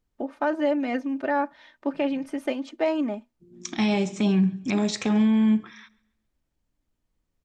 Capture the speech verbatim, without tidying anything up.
por fazer mesmo para porque a gente se sente bem, né? É, sim, eu acho que é um,